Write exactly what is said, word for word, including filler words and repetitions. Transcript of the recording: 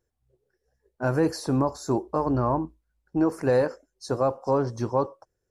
Avec ce morceau hors norme, Knopfler se rapproche du rock progressif.